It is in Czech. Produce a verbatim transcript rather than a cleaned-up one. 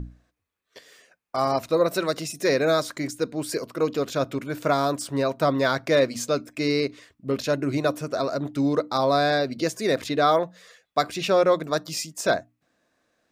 A v tom roce dva tisíce jedenáct v Quickstepu si odkroutil třeba Tour de France, měl tam nějaké výsledky, byl třeba druhý na Z L M Tour, ale vítězství nepřidal. Pak přišel rok dva tisíce